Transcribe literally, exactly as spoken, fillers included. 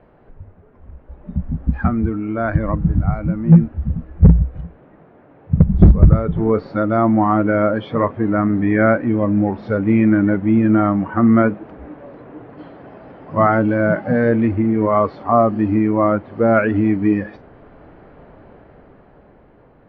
الحمد لله رب العالمين، الصلاة والسلام على أشرف الأنبياء والمرسلين نبينا محمد وعلى آله وأصحابه وأتباعه بإحسان